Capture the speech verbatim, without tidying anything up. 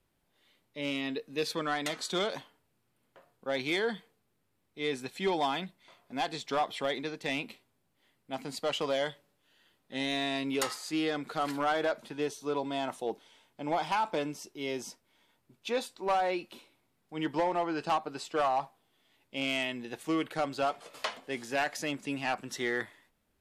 And this one right next to it, right here, is the fuel line, and that just drops right into the tank. Nothing special there. And you'll see them come right up to this little manifold. And what happens is, just like when you're blowing over the top of the straw and the fluid comes up, the exact same thing happens here.